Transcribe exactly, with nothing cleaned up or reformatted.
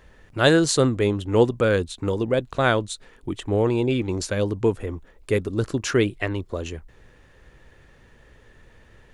Neither the sunbeams, nor the birds, nor the red clouds, which morning and evening sailed above him, gave the little tree any pleasure.